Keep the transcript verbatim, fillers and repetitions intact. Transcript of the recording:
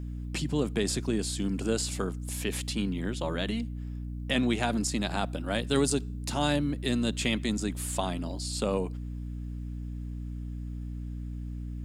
people have basically assumed this for fifteen years already, and we haven't seen it happen, right? There was a time in the Champions League finals, so